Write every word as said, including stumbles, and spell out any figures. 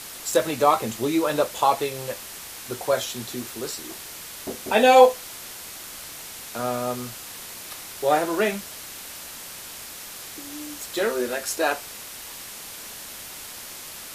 Stephanie Dawkins, will you end up popping the question to Felicity? I know. Um, well, I have a ring. It's generally the next step.